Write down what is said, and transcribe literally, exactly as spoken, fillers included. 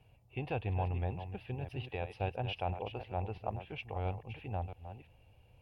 Hinter dem Monument befindet sich derzeit ein Standort des Landesamt für Steuern und Finanzen.